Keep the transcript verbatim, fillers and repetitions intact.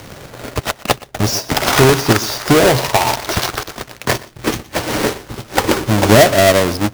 This, this is still hot. That added